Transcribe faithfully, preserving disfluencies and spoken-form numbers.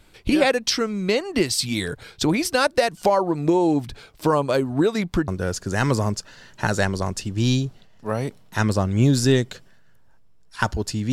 He yeah. had a tremendous year. So he's not that far removed from a really... Pro- does because Amazon has Amazon T V, right? Amazon Music, Apple T V.